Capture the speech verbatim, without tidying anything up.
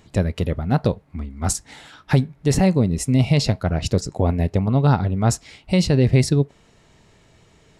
いただければなと思います。はい。で、最後にですね、弊社から一つご案内というものがあります。弊社で Facebook